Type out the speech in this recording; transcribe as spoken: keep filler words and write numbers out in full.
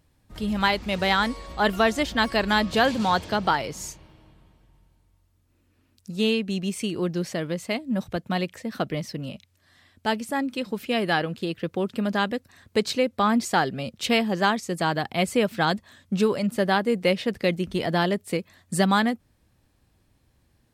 की हिमायत में बयान और वर्जिश न करना जल्द मौत का बायस। ये बीबीसी उर्दू सर्विस है। नुखबत मलिक से खबरें सुनिए। पाकिस्तान के खुफिया इदारों की एक रिपोर्ट के मुताबिक पिछले पाँच साल में छह हजार से ज़्यादा ऐसे अफराद जो इंसदाद दहशत गर्दी की अदालत से जमानत